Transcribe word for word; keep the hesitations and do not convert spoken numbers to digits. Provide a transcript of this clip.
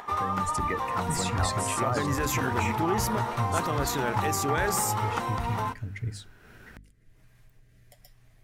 L'Organisation mondiale du tourisme, international S O S.